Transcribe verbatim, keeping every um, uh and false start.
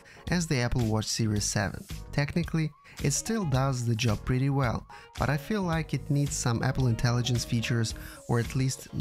as the Apple Watch Series seven. Technically, it still does the job pretty well, but I feel like it needs some Apple Intelligence features, or at least